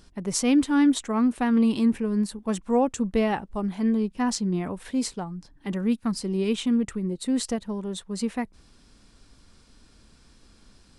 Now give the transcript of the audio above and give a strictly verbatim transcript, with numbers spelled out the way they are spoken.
At the same time, strong family influence was brought to bear upon Henry Casimir of Friesland, and a reconciliation between the two stadholders was effected.